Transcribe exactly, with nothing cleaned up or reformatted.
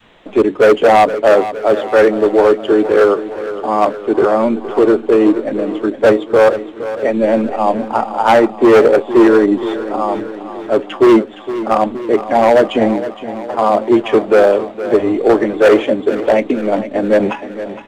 did a great job of, of spreading the word through their uh, through their own Twitter feed and then through Facebook. And then um, I, I did a series um, of tweets um, acknowledging uh, each of the, the organizations and thanking them. And then